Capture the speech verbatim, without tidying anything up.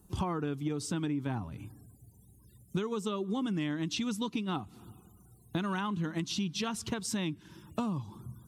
part of Yosemite Valley. There was a woman there, and she was looking up and around her, and she just kept saying, "Oh,